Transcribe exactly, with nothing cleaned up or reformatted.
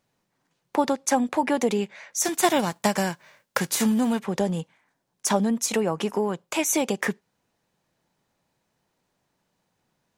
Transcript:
포도청 포교들이 순찰을 왔다가 그 중놈을 보더니 저 눈치로 여기고 태수에게 급